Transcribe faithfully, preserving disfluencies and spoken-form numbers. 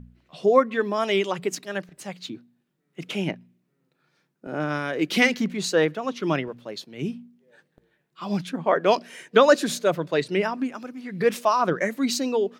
hoard your money like it's going to protect you. It can't. Uh, it can't keep you safe. Don't let your money replace me. I want your heart. Don't, don't let your stuff replace me. I'll be, I'm going to be your good father every single